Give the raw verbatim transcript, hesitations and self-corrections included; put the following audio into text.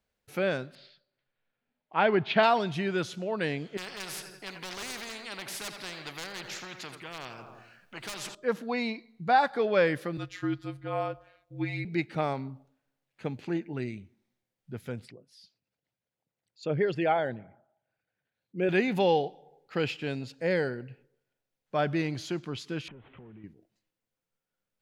Defense, I would challenge you this morning is in believing and accepting the very truth of God. Because if we back away from the truth of God, we become completely defenseless. So here's the irony. Medieval Christians erred by being superstitious toward evil.